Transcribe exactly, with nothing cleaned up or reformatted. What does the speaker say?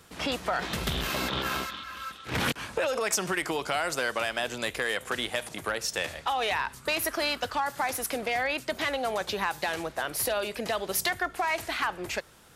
Keeper. They look like some pretty cool cars there, but I imagine they carry a pretty hefty price tag. Oh, yeah. Basically, the car prices can vary depending on what you have done with them. So you can double the sticker price to have them tricked.